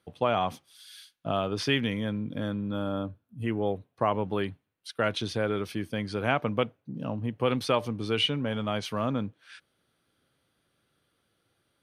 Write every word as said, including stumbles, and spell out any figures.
playoff uh, this evening, and and uh, he will probably scratch his head at a few things that happened. But you know, he put himself in position, made a nice run, and